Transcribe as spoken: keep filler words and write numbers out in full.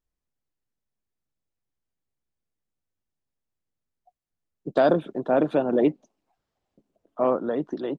انت عارف انت عارف انا لقيت اه لقيت لقيت